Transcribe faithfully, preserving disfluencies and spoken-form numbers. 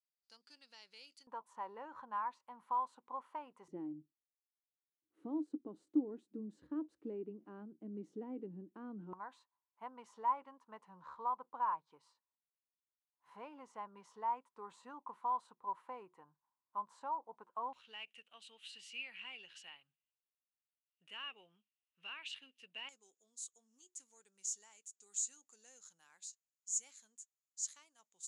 Dan kunnen wij weten dat zij leugenaars en valse profeten zijn. Valse pastoors doen schaapskleding aan en misleiden hun aanhangers, hen misleidend met hun gladde praatjes. Velen zijn misleid door zulke valse profeten, want zo op het oog lijkt het alsof ze zeer heilig zijn. Daarom waarschuwt de Bijbel ons om niet te worden misleid door zulke leugenaars, zeggend, schijnapostel